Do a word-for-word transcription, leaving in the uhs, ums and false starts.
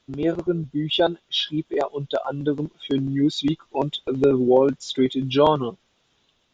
In mehreren Büchern schrieb er unter anderem für Newsweek und The Wall Street Journal.